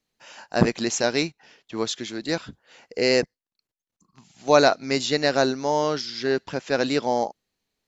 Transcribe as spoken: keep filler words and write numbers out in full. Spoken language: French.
avec les saris, tu vois ce que je veux dire? Et voilà, mais généralement, je préfère lire en,